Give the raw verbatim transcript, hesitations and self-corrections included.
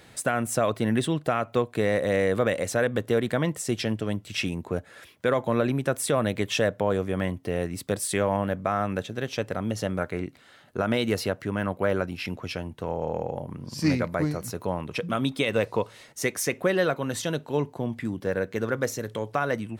stanza ottiene il risultato che eh, vabbè sarebbe teoricamente seicentoventicinque, però con la limitazione che c'è poi ovviamente dispersione, banda eccetera eccetera, a me sembra che il, la media sia più o meno quella di cinquecento sì, megabyte qui... al secondo, cioè, ma mi chiedo ecco se, se quella è la connessione col computer che dovrebbe essere totale di, tu,